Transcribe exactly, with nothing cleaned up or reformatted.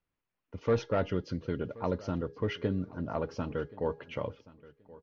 The first graduates included Alexander Pushkin and Alexander Gorchakov.